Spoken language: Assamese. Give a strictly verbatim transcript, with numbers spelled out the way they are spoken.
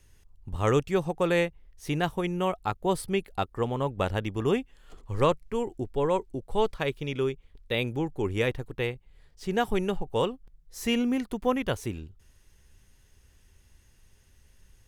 ভাৰতীয়সকলে চীনা সৈন্যৰ আকস্মিক আক্ৰমণক বাধা দিবলৈ হ্ৰদটোৰ ওপৰৰ ওখ ঠাইখিনিলৈ টেংকবোৰ কঢ়িয়াই থাকোঁতে চীনা সৈন্যসকল চিলমিল টোপনিত আছিল।